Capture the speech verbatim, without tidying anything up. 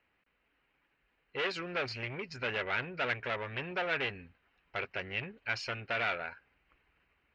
És un dels límits de llevant de l'enclavament de Larén, pertanyent a Senterada.